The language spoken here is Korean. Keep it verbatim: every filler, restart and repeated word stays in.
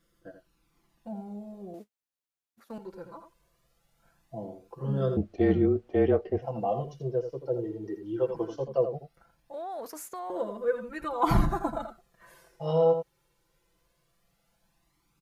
네. 오, 그 정도 되나? 어, 그러면 대략, 대략 해서 한 만 오천 자 썼다는 얘긴데, 네가 그걸 썼다고? 오, 썼어. 왜 못 믿어? 아,